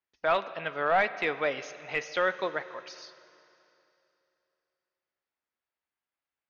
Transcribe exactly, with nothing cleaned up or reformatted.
Spelled in a variety of ways in historical records.